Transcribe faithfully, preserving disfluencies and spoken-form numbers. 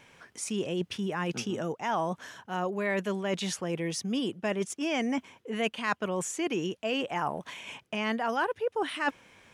C A P I T O L, uh, where the legislators meet. But it's in the capital city, A L. And a lot of people have